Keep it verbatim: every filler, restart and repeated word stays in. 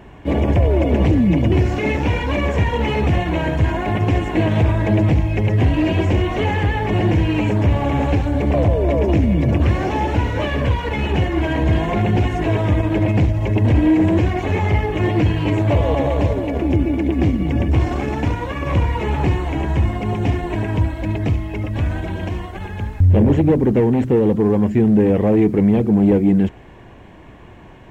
La música protagonista de la programación de Radio Premià, como ya viene